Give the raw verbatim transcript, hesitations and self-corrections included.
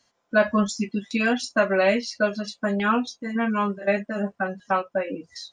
La Constitució estableix que els espanyols tenen el dret de defensar el país.